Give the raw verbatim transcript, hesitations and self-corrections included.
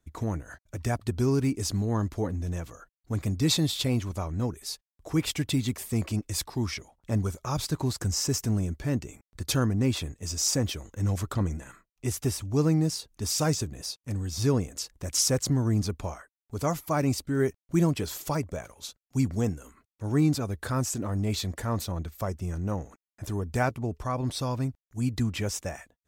Corner, adaptability is more important than ever. When conditions change without notice, quick strategic thinking is crucial. And with obstacles consistently impending, determination is essential in overcoming them. It's this willingness, decisiveness, and resilience that sets Marines apart. With our fighting spirit, we don't just fight battles, we win them. Marines are the constant our nation counts on to fight the unknown. And through adaptable problem solving, we do just that.